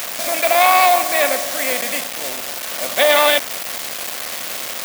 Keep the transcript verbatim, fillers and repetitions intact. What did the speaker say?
that all men are created equal. They are